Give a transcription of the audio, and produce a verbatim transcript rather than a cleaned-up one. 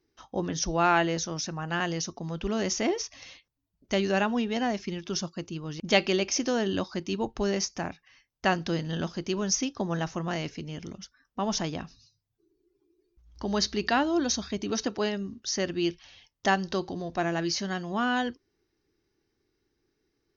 o mensuales o semanales o como tú lo desees, te ayudará muy bien a definir tus objetivos, ya que el éxito del objetivo puede estar tanto en el objetivo en sí como en la forma de definirlos. Vamos allá. Como explicado, los objetivos te pueden servir tanto como para la visión anual,